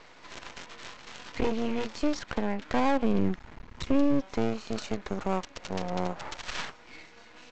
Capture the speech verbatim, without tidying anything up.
Переведи с комментарием три тысячи дураков.